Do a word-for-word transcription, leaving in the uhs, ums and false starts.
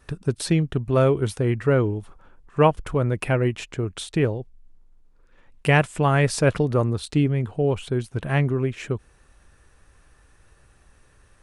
that seemed to blow as they drove dropped when the carriage stood still. Gadflies settled on the steaming horses that angrily shook.